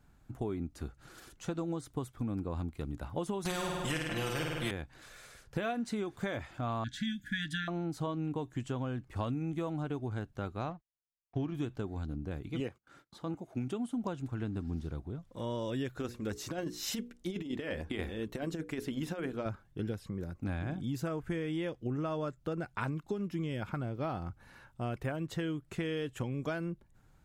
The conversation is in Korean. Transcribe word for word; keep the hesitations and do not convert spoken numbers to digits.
포인트 최동호 스포츠 평론가와 함께합니다. 어서 오세요. 예, 안녕하세요. 예, 대한체육회 어, 체육회장 선거 규정을 변경하려고 했다가 보류됐다고 하는데 이게 예. 선거 공정성과 좀 관련된 문제라고요? 어, 예, 그렇습니다. 지난 십일 일에 예. 대한체육회에서 이사회가 열렸습니다. 네. 이사회에 올라왔던 안건 중에 하나가 대한체육회 정관